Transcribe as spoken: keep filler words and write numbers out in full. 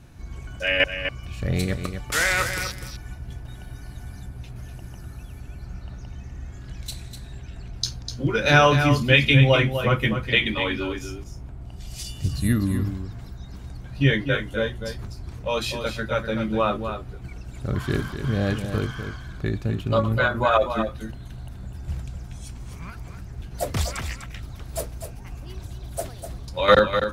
Shape. Who the hell keeps making like fucking pig noises? It's you. Here, here, right, right. Oh shit, I forgot I need loud. Oh shit, yeah, I should like, pay attention on that. Loud, or, or